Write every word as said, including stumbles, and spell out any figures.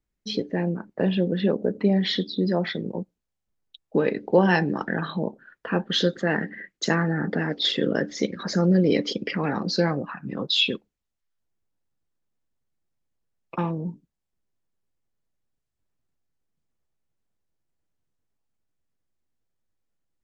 体在哪？但是不是有个电视剧叫什么鬼怪嘛？然后他不是在加拿大取了景，好像那里也挺漂亮，虽然我还没有去过。哦，